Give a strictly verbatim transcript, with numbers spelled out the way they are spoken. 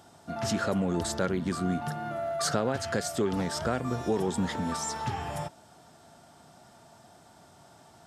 ціха мовіў стары езуіт, схаваць касцёльныя скарбы ў розных месцах.